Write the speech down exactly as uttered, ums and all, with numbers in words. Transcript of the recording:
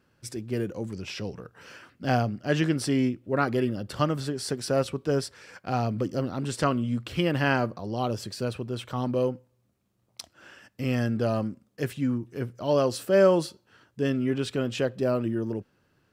to get it over the shoulder. Um, as you can see, we're not getting a ton of su success with this, um, but I'm, I'm just telling you, you can have a lot of success with this combo. And um, if you if all else fails, then you're just going to check down to your little